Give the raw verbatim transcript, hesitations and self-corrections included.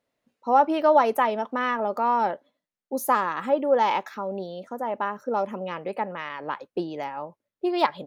เพราะว่าพี่ก็ไว้ใจมากๆแล้วก็อุตส่าห์ให้ดูแลแอ็กเคานต์นี้เข้าใจเปล่าคือเราทำงานด้วยกันมาหลายปีแล้วพี่ก็อยากเห็น